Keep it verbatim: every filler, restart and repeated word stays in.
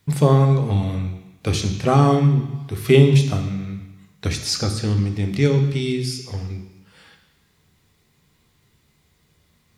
Anfang und durch den Traum, du filmst, dann durch Diskussion mit dem D O Ps und